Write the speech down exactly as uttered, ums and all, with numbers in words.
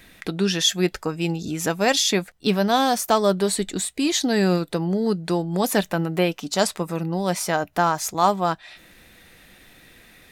то дуже швидко він її завершив, і вона стала досить успішною, тому до Моцарта на деякий час повернулася та слава.